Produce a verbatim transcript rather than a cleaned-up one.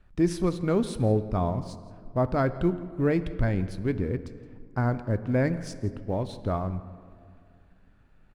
This was no small task, but I took great pains with it, and at length it was done.